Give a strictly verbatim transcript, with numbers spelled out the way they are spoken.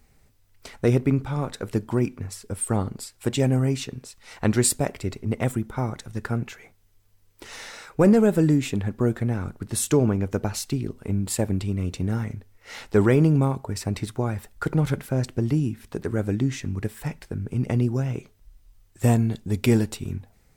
They had been part of the greatness of France for generations and respected in every part of the country. When the Revolution had broken out with the storming of the Bastille in seventeen eighty-nine, the reigning Marquis and his wife could not at first believe that the Revolution would affect them in any way. Then the guillotine,